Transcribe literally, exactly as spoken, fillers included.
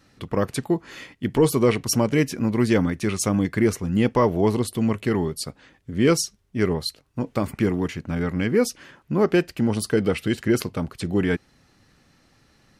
эту практику и просто даже посмотреть, ну, друзья мои, те же самые кресла не по возрасту маркируются. Вес и рост. Ну, там в первую очередь, наверное, вес, но опять-таки можно сказать, да, что есть кресла там категории